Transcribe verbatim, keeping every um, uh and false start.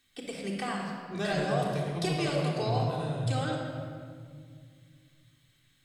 και τεχνικά ναι, καλό ναι, και ποιοτικό ναι, ναι, ναι. και όλο.